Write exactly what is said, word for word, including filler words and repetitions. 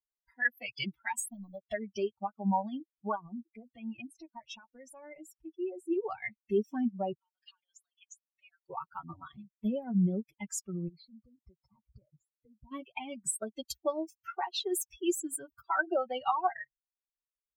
Perfect. Impress them on the third date guacamole? Well, good thing Instacart shoppers are as picky as you are. They find ripe avocados like it's their guac on the line. They are milk expiration date detectives. They bag eggs like the twelve precious pieces of cargo they are.